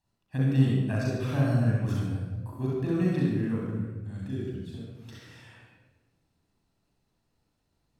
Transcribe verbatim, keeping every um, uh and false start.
현디 낮에 파란 하늘 보셨나요? 그것 때문에 이제 노래를 어 띄워 드렸죠.